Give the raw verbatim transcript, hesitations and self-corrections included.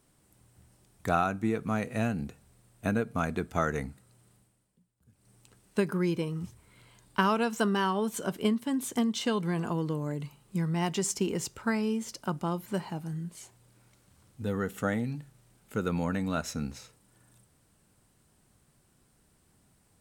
God be at my end and at my departing. The greeting. Out of the mouths of infants and children, O Lord, your majesty is praised above the heavens. The refrain for the morning lessons.